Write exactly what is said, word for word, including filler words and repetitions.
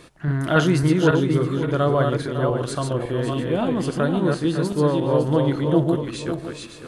О жизни и подвигах дарования святого Варсонофия и Иоанна сохранилось свидетельство во многих рукописях.